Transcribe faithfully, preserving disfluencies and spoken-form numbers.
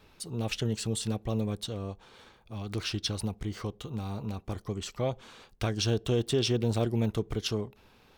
Návštevník si musí naplánovať dlhší čas na príchod na, na parkovisko. Takže to je tiež jeden z argumentov, prečo